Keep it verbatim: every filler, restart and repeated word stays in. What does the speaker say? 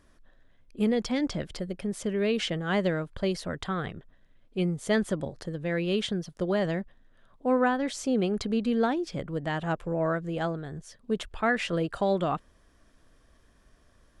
inattentive to the consideration either of place or time, insensible to the variations of the weather, or rather seeming to be delighted with that uproar of the elements which partially called off